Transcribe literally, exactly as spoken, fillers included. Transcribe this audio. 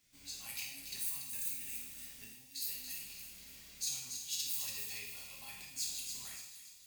I can't define the feeling, the noise they make. So I was to find a paper, but my pencils was right.